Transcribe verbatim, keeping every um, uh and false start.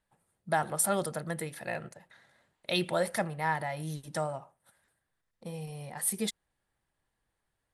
verlo, es algo totalmente diferente. Y podés caminar ahí y todo. Eh, así que